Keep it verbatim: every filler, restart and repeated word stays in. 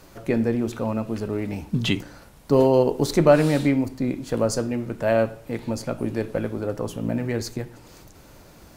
के अंदर ही उसका होना कोई ज़रूरी नहीं जी। तो उसके बारे में अभी मुफ्ती शहबाज साहब ने भी बताया, एक मसला कुछ देर पहले गुजरा था, उसमें मैंने भी अर्ज़ किया